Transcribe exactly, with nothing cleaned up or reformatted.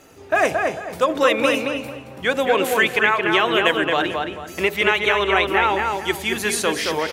Hey, hey, don't blame, don't blame me. me. You're the You're one the freaking, freaking out and yelling at everybody. everybody. And if you're and not if you're yelling, yelling right now, now, your fuse is so short.